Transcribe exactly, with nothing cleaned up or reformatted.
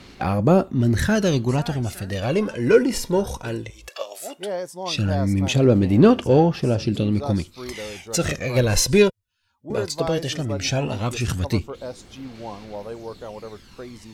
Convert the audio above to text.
ארבע, מנחה את הרגולטורים הפדרליים לא לסמוך על התערבות של הממשל במדינות או של השלטון המקומי. צריך רגע להסביר, בארצות הברית יש לה ממשל רב שכבתי.